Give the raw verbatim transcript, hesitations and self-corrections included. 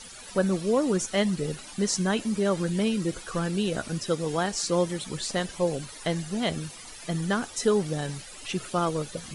When the war was ended, Miss Nightingale remained at the Crimea until the last soldiers were sent home, and then, and not till then, she followed them.